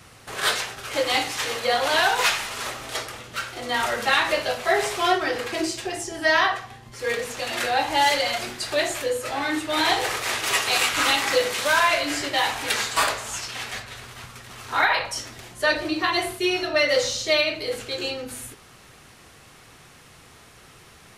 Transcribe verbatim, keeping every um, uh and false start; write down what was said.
Connect the yellow. And now we're back at the first one where the pinch twist is at. So we're just going to go ahead and twist this orange one and connect it right into that pinch twist. All right. So can you kind of see the way the shape is getting